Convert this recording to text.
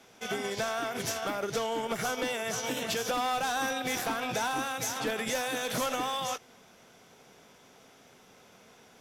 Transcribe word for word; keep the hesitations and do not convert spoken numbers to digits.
بینن مردم همه که دارن میخندن گریه کنن